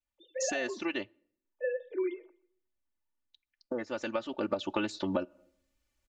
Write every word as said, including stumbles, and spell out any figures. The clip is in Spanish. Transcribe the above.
Se destruye. Eso hace el bazuco, el bazuco les tumba.